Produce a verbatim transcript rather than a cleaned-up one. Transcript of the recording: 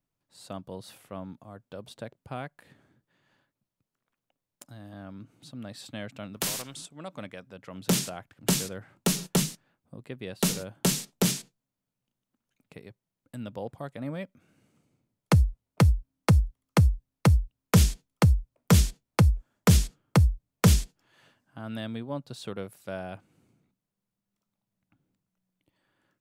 samples from our Dubstep pack. Um, some nice snares down at the bottom. So we're not going to get the drums exact. I'm sure they're. We'll give you a sort of get you in the ballpark anyway. And then we want to sort of uh,